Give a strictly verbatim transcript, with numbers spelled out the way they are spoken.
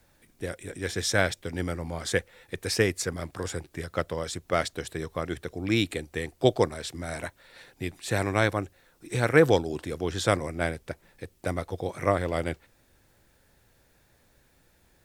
Ja, ja, ja se säästö nimenomaan se, että seitsemän prosenttia katoaisi päästöistä, joka on yhtä kuin liikenteen kokonaismäärä, niin sehän on aivan ihan revoluutio, voisi sanoa näin, että, että tämä koko raahelainen